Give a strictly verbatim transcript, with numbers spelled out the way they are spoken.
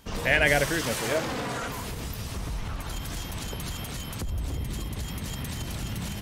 And I got a cruise missile, yeah.